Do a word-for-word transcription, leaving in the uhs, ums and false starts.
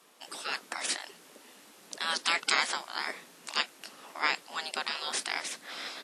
quiet person. And there's dark guys over there, like right when you go down those stairs.